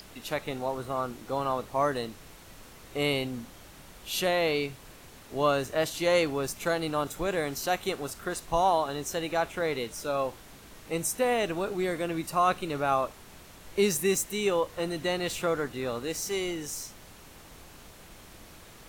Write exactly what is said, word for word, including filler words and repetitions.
to check in what was on going on with Harden, and Shea was S G A was trending on Twitter, and second was Chris Paul, and it said he got traded. So instead, what we are going to be talking about is this deal and the Dennis Schroeder deal. This is